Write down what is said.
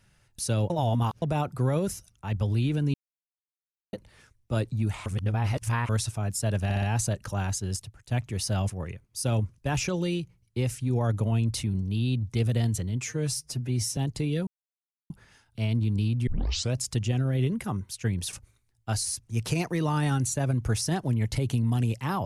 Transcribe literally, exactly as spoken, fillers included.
So I'm all about growth. I believe in the but you have a diversified set of asset classes to protect yourself for you. So especially if you are going to need dividends and interest to be sent to you and you need your assets to generate income streams. You can't rely on seven percent when you're taking money out.